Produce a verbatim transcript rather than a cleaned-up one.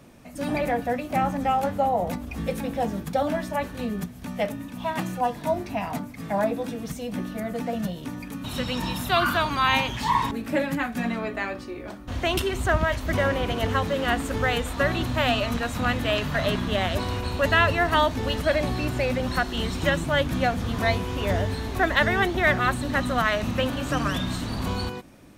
We made our thirty thousand dollar goal. It's because of donors like you that cats like Hometown are able to receive the care that they need. So thank you so, so much. We couldn't have done it without you. Thank you so much for donating and helping us raise thirty K in just one day for A P A. Without your help, we couldn't be saving puppies just like Yoki right here. From everyone here at Austin Pets Alive, thank you so much.